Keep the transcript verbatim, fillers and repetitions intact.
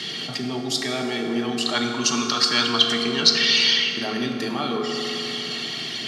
Haciendo búsqueda me he ido a buscar incluso en otras ciudades más pequeñas y también el tema de los